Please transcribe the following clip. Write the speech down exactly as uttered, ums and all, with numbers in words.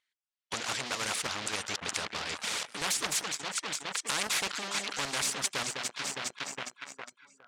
und Achim, aber dafür haben wir ja dich mit dabei. Lasst uns, lasst uns, lasst uns einchecken und lasst uns dann